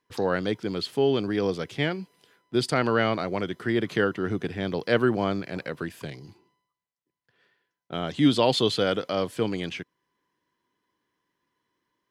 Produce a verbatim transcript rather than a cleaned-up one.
Therefore, I make them as full and real as I can. This time around, I wanted to create a character who could handle everyone and everything. Uh, Hughes also said of filming in Chicago,